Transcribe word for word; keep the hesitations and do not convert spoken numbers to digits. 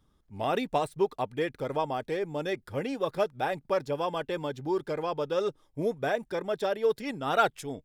મારી passbook update કરવા માટે મને ઘણી વખત બેંક પર જવા માટે મજબૂર કરવા બદલ હું બેંક કર્મચારીઓથી નારાજ છું.